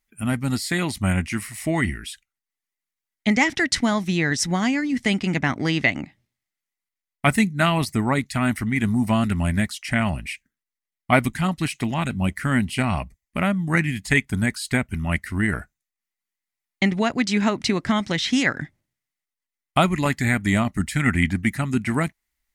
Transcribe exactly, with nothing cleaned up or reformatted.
and I've been a sales manager for four years. And after twelve years, why are you thinking about leaving? I think now is the right time for me to move on to my next challenge. I've accomplished a lot at my current job, but I'm ready to take the next step in my career. And what would you hope to accomplish here? I would like to have the opportunity to become the director